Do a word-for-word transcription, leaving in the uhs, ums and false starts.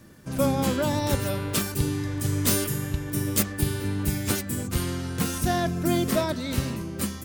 Forever. Everybody